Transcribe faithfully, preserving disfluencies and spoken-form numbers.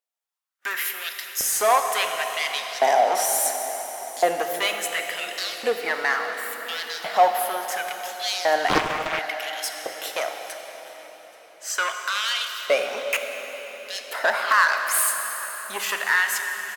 Before consulting with anyone else, and the things that come out of your mouth are helpful to the plan and trying to get us killed. So I think perhaps you should ask